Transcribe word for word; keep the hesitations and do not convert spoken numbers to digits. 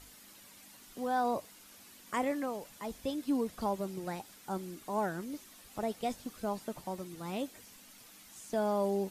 Well, I don't know. I think you would call them le- um arms, but I guess you could also call them legs. So